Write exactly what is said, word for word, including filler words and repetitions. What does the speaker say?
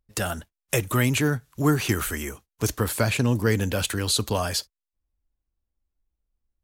done. At Grainger, we're here for you with professional-grade industrial supplies.